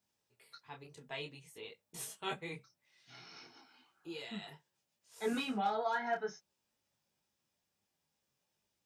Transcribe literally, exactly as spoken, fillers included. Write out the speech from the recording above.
having to babysit. So, yeah. And meanwhile, I have a